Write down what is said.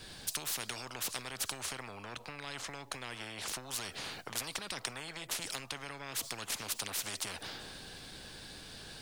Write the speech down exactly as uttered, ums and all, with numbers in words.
To se dohodlo s americkou firmou NortonLifeLock na jejich fúzi. Vznikne tak největší antivirová společnost na světě.